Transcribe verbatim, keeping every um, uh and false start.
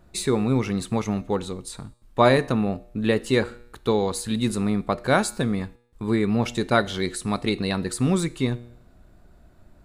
все, мы уже не сможем им пользоваться. Поэтому для тех, кто следит за моими подкастами, вы можете также их смотреть на Яндекс.Музыке,